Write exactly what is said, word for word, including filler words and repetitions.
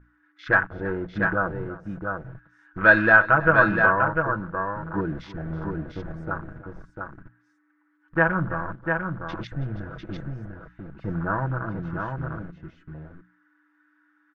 شهر دیدار و لقب آن با گلشن گلشن. در آن باغ در آن باغ چشمه نخی که نام آن نام آن چشمه